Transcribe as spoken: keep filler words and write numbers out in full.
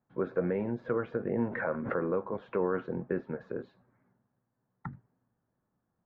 was the main source of income for local stores and businesses.